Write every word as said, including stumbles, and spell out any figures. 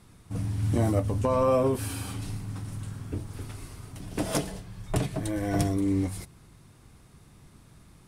and up above, and